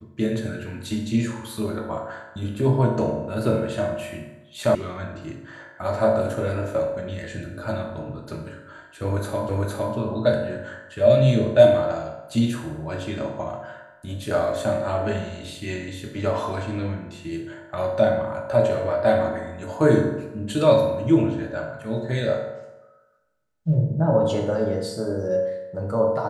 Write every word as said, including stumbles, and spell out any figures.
编程的这种基基础思维的话，你就会懂得怎么想去想这个问题，然后他得出来的反馈你也是能看得懂的，怎么学会操学会操作的。我感觉只要你有代码的基础逻辑的话，你只要向他问一些一些比较核心的问题，然后代码他只要把代码给你，你会你知道怎么用这些代码就 OK 的。嗯，那我觉得也是能够达